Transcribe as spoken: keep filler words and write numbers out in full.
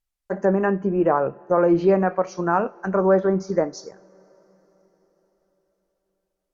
tractament antiviral, però la higiene personal en redueix la incidència.